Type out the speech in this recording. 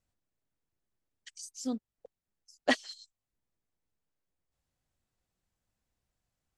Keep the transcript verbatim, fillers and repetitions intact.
Son